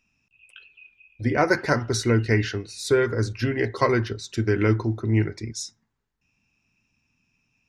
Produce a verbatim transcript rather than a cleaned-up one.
The other campus locations serve as junior colleges to their local communities.